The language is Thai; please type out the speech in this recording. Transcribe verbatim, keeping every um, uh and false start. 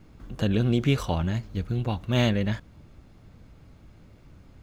แต่เรื่องนี้พี่ขอนะอย่าเพิ่งบอกแม่เลยนะ